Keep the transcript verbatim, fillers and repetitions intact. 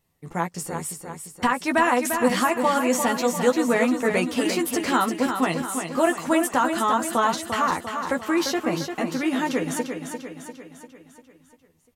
Practices. Pack your bags with high-quality essentials you'll be wearing for vacations to come with Quince. Go to quince.com slash pack for free shipping and three hundred